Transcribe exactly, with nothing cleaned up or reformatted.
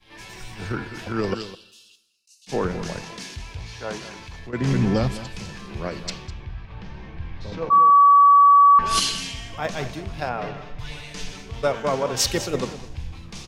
Really. Or like, guys, quitting left and right. So, I, I do have, that, well, I want to skip into the